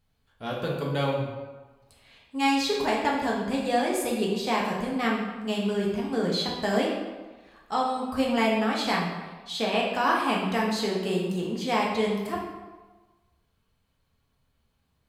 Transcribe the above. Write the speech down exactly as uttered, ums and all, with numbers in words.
Ở từng cộng đồng. Ngày Sức khỏe tâm thần thế giới sẽ diễn ra vào thứ Năm, ngày mười tháng mười sắp tới. Ông Quinlan nói rằng sẽ có hàng trăm sự kiện diễn ra trên khắp